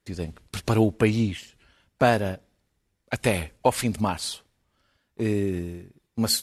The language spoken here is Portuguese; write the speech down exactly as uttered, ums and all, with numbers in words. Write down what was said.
em que preparou o país para, até ao fim de março, uma,